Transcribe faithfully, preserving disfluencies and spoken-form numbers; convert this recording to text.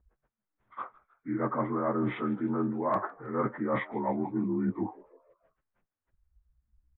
Irakaslearen sentimenduak ederki asko laburbildu ditu.